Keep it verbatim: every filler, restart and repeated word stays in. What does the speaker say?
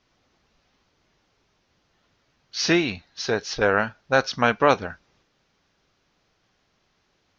"See," said Sarah, "that's my brother."